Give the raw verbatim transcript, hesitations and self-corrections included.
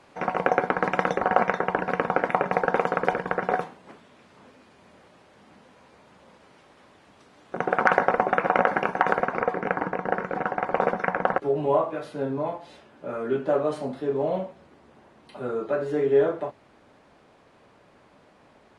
Pour moi, personnellement, euh, le tabac sent très bon, euh, pas désagréable.